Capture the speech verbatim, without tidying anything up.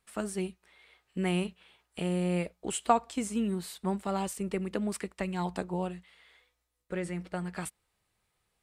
fazer, né? É, os toquezinhos, vamos falar assim, tem muita música que tá em alta agora, por exemplo, da Ana Castela.